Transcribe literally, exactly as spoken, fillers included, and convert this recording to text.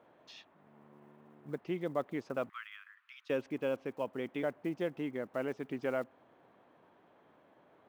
ब ठीक है, बाकी सब बढ़िया है। टीचर्स की तरफ से कोऑपरेटिव टीचर ठीक है, पहले से टीचर आप